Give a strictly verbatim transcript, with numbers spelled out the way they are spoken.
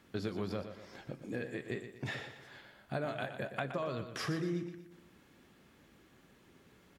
As it was a, it, it, I don't. I, I thought it was a pretty